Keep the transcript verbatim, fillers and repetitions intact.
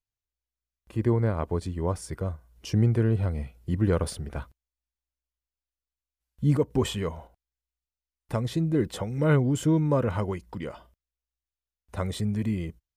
기드온의 아버지 요아스가 주민들을 향해 입을 열었습니다. 이것 보시오. 당신들 정말 우스운 말을 하고 있구려. 당신들이